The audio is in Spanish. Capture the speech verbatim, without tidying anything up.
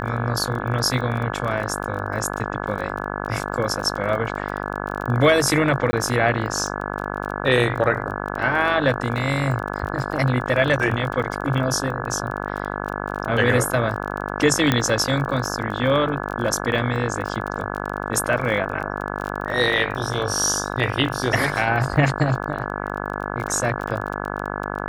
No, no, no sigo mucho a esto, a este tipo de, de cosas, pero a ver. Voy a decir una por decir Aries. Eh, correcto. Ah, la atiné. Literal la atiné sí. Porque no sé de eso. A ver, estaba. ¿Qué civilización construyó las pirámides de Egipto? Está regalada. Eh, pues los egipcios, ¿no? Exacto.